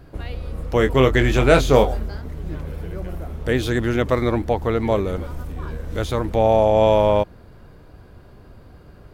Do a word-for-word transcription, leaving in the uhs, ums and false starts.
Poi quello che dice adesso, penso che bisogna prendere un po' con le molle, deve essere un po'...